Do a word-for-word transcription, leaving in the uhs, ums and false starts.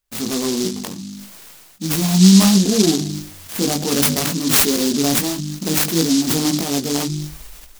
сказала улыбку. «Я не могу!» Широко распахнув серые глаза, растерянно замотала головой.